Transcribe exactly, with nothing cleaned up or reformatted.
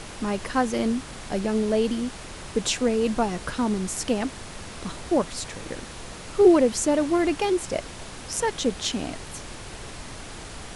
My cousin, a young lady, betrayed by a common scamp, a horse trader. Who would have said a word against it? Such a chance.